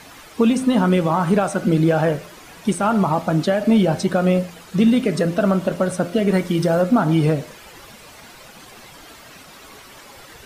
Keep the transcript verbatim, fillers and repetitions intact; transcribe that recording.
Police ने हमें वहां हिरासत में लिया है। किसान महापंचायत ने याचिका में दिल्ली के जंतर मंतर पर सत्याग्रह की इजाज़त मांगी है।